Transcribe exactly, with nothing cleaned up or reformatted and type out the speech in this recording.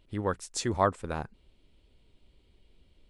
He worked too hard for that.